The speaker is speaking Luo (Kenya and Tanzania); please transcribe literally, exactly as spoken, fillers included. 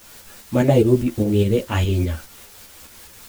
ma Nairobi ong'ere ahinya.